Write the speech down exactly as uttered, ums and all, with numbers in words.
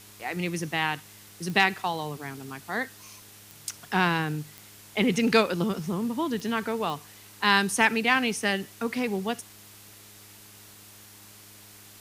I mean, it was a bad, it was a bad call all around on my part. Um, and it didn't go, lo, lo and behold, it did not go well. Um, sat me down and he said, okay, well, what's